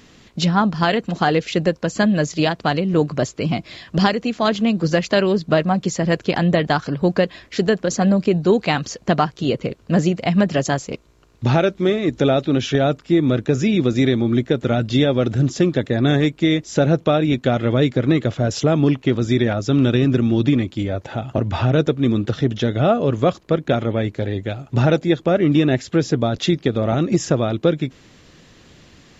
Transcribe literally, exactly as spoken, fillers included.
जहां भारत मुखालिफ शिद्दत पसंद नजरियात वाले लोग बसते हैं। भारतीय फौज ने गुज़श्ता रोज बर्मा की सरहद के अंदर दाखिल होकर शिद्दत पसंदों के दो कैंप्स तबाह किए थे। मजीद अहमद रजा से। भारत में इत्तलात व नशरियात के मरकजी वजीर मुमलिकत राज्या वर्धन सिंह का कहना है कि सरहद पार ये कार्रवाई करने का फैसला मुल्क के वजीर आजम नरेंद्र मोदी ने किया था और भारत अपनी मुंतखब जगह और वक्त पर कार्रवाई करेगा। भारतीय अखबार इंडियन एक्सप्रेस से बातचीत के दौरान इस सवाल पर कि